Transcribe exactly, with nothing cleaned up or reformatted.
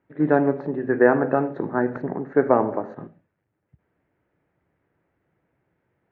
Die Mitglieder nutzen diese Wärme dann zum Heizen und für Warmwasser.